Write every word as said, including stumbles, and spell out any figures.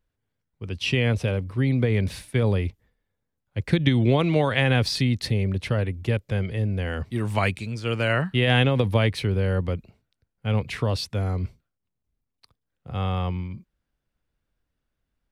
with a chance out of Green Bay and Philly. I could do one more N F C team to try to get them in there. Your Vikings are there? Yeah, I know the Vikes are there, but I don't trust them. Um,